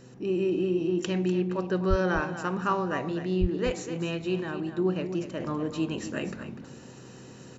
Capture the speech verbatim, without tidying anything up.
it, it, it can be portable lah somehow like maybe let's imagine ah we do have this technology next time